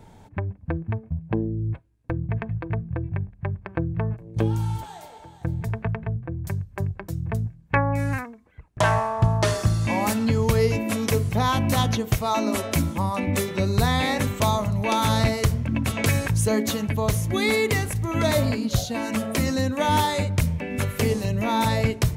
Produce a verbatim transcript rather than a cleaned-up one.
On your way through the path that you follow, on through the land far and wide, searching for sweet inspiration, feeling right, feeling right.